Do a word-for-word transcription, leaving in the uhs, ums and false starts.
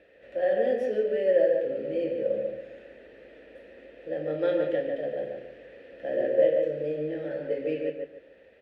para subir a tu nido. La mamá me cantaba, para ver tu niño donde vive.